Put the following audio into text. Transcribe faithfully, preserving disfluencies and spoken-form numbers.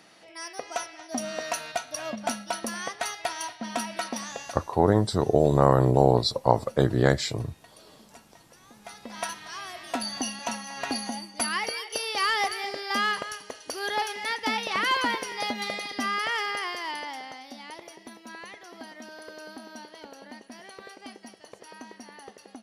According to all known laws of aviation,